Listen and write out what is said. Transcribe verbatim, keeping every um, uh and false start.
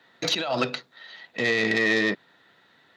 kiralık, e,